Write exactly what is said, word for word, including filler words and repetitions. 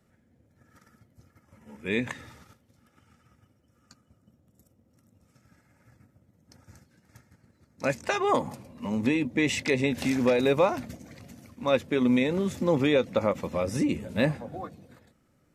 Vamos ver. Mas tá bom, não veio peixe que a gente vai levar, mas pelo menos não veio a tarrafa vazia, né?